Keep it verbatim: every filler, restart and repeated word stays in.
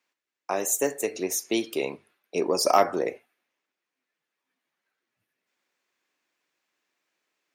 Aesthetically speaking, it was ugly.